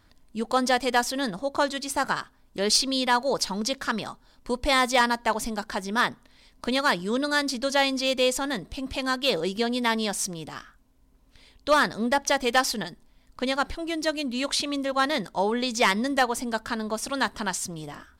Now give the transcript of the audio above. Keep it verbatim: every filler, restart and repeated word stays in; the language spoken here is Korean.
유권자 대다수는 호컬 주지사가 열심히 일하고 정직하며 부패하지 않았다고 생각하지만 그녀가 유능한 지도자인지에 대해서는 팽팽하게 의견이 나뉘었습니다. 또한 응답자 대다수는 그녀가 평균적인 뉴욕 시민들과는 어울리지 않는다고 생각하는 것으로 나타났습니다.